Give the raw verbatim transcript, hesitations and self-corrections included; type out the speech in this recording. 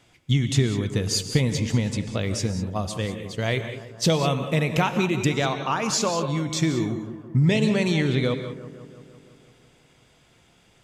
you two at this fancy schmancy place in Las Vegas, right? So, um, and it got me to dig out. I saw you two many, many years ago.